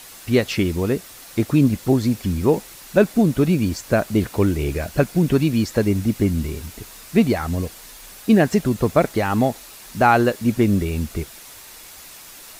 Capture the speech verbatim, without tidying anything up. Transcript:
piacevole e quindi positivo dal punto di vista del collega, dal punto di vista del dipendente. Vediamolo. Innanzitutto partiamo dal dipendente.